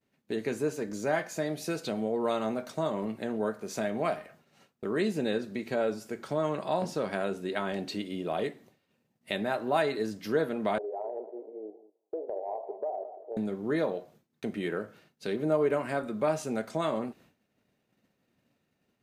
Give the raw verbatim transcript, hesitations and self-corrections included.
because this exact same system will run on the clone and work the same way. The reason is because the clone also has the I N T E light, and that light is driven by the I N T E signal off the bus in the real computer. So even though we don't have the bus in the clone,